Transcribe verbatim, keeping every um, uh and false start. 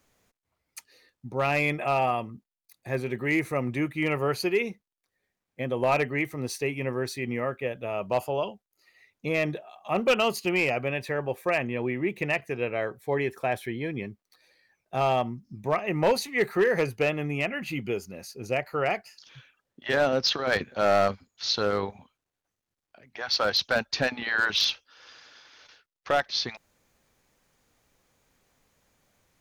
Brian um, has a degree from Duke University and a law degree from the State University of New York at uh, Buffalo. And unbeknownst to me, I've been a terrible friend. You know, we reconnected at our fortieth class reunion. Um, Brian, most of your career has been in the energy business. Is that correct? Yeah, that's right. Uh, so I guess I spent ten years practicing